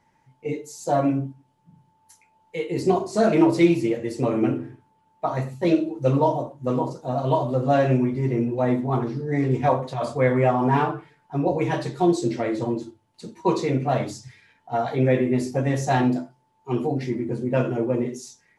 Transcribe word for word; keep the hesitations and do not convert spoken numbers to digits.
It's um, it is not certainly not easy at this moment, but I think the lot of the lot uh, a lot of the learning we did in wave one has really helped us where we are now, and what we had to concentrate on to, to put in place uh, in readiness for this. And unfortunately, because we don't know when it's